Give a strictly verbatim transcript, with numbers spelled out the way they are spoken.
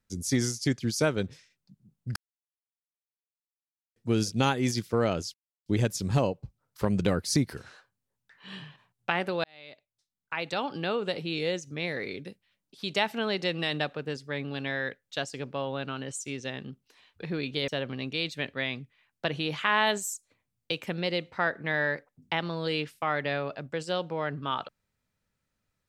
in seasons two through seven was not easy for us. We had some help from the Dark Seeker. By the way, I don't know that he is married. He definitely didn't end up with his ring winner, Jessica Bolin, on his season, who he gave instead of an engagement ring. But he has a committed partner, Emily Fardo, a Brazil-born model.